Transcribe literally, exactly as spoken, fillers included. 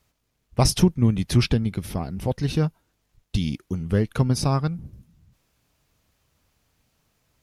Was tut nun die zuständige Verantwortliche, die Umweltkommissarin?